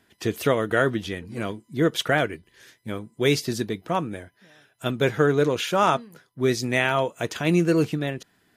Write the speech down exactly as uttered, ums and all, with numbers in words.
to throw our garbage in. You know, Europe's crowded. You know, waste is a big problem there. Yeah. Um, but her little shop mm. was now a tiny little humanitarian.